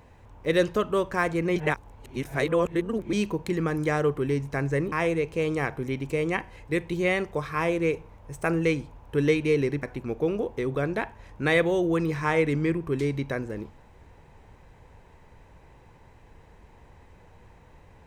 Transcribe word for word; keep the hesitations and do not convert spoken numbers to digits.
eɗen toɗɗo kaaje nayyi fayɗo de ɗum ɓi ko Kilimanjaro to leydi Tanzanie, hayre Kenya to leydi Kenya, retti hen ko hayre Stanley to leyɗele République mo Congo e Uganda, nayabo woni hayre Meru to leydi Tanzanie.